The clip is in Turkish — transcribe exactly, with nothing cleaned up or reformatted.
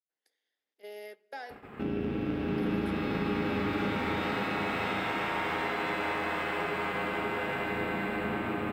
Ee, ben